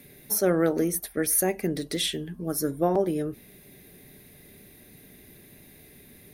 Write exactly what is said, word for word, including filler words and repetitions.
Also released for second edition was a Vol.